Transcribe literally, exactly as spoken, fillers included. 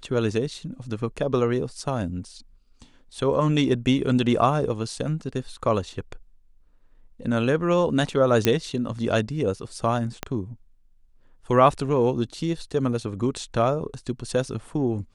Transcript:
actualization of the vocabulary of science, so only it be under the eye of a sensitive scholarship, in a liberal naturalization of the ideas of science too. For after all, the chief stimulus of good style is to possess a full